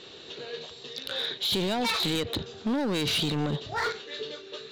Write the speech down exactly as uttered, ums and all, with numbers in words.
сериал след новые фильмы